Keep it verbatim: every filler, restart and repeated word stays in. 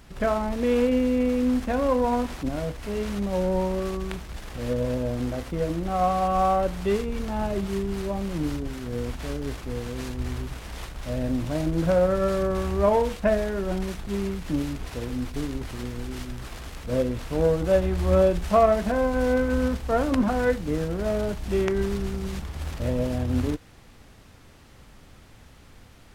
Charming, Tell wants nothing more, and I cannot deny you one will for sure. And when her old parents leave me came to hear, they swore they would part her from her dearest dear, and